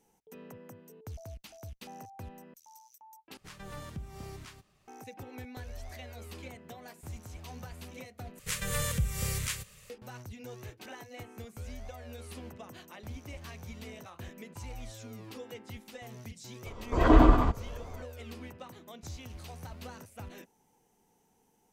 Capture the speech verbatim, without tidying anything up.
C'est pour mes man qui traînent en skate dans la city en basket. Débarque d'une autre planète, nos idoles ne sont pas Hallyday, Aguilera, mais Jerry Chou, Corey Dufresne, Fiji et Lucas, Dilo Flow et Louis Ba, en chill, trans à Barça.